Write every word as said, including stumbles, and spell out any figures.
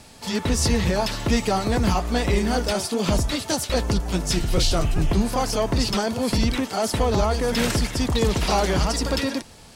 Dir bis hierher gegangen, hab mehr Inhalt als du hast nicht das Battle-Prinzip verstanden. Du fragst, ob ich mein Profilbild als Vorlage für ein Suizid nehme. Frage, hat sie bei dir die